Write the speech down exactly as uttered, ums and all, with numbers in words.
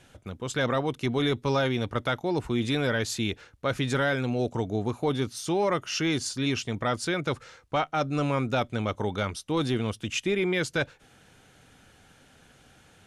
После обработки более половины протоколов у «Единой России» по федеральному округу выходит сорок шесть с лишним процентов, по одномандатным округам сто девяносто четыре места.